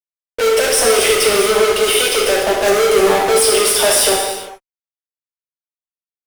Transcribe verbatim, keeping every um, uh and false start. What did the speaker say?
Le texte en écriture hiéroglyphique est accompagné de nombreuses illustrations.